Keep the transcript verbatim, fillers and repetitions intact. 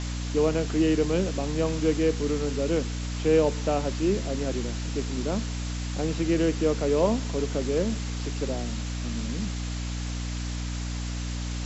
여호와는 그의 이름을 망령되게 부르는 자를 죄 없다 하지 아니하리라. 읽겠습니다. 안식일을 기억하여 거룩하게 지키라.